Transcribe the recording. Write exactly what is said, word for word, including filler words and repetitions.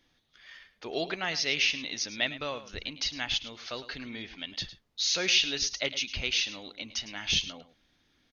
The organization is a member of the International Falcon Movement, Socialist Educational International.